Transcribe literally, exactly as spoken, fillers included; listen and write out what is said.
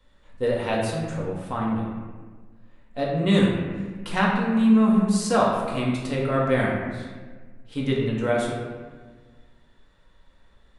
that it had some trouble finding. At noon, Captain Nemo himself came to take our bearings. He didn't address her.